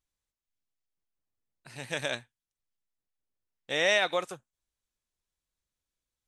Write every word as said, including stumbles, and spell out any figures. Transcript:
É, agora tô.